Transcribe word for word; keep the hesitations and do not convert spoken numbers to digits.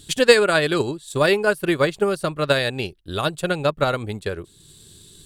కృష్ణదేవరాయలు స్వయంగా శ్రీ వైష్ణవ సంప్రదాయాన్ని లాంఛనంగా ప్రారంభించారు.